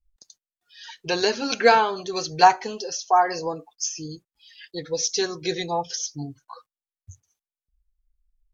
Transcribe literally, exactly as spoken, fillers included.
The level ground was blackened as far as one could see. It was still giving off smoke.